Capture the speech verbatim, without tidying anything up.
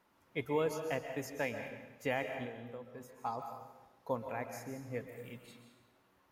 It was at this time Jack learned of his half-Contraxian heritage.